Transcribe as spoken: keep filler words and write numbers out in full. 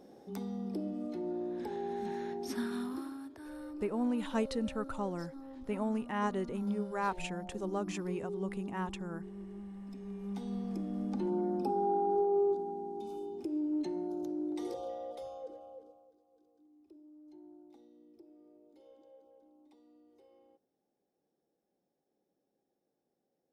They only heightened her color. They only added a new rapture to the luxury of looking at her.